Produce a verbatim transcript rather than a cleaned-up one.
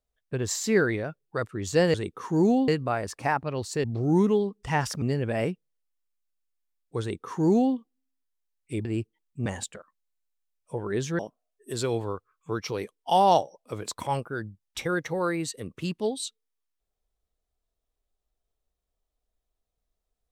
But Assyria, represented as a cruel, by its capital said brutal task, Nineveh, was a cruel, a master over Israel, is over virtually all of its conquered territories and peoples.